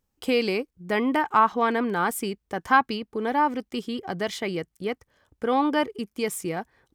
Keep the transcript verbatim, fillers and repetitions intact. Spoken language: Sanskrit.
खेले दण्ड आह्वानं नासीत् तथापि पुनरावृत्तिः अदर्शयत् यत् प्रोङ्गर् इत्यस्य